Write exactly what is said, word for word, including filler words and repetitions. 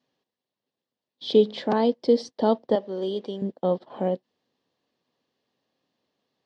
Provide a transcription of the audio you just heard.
She tried to stop the bleeding of her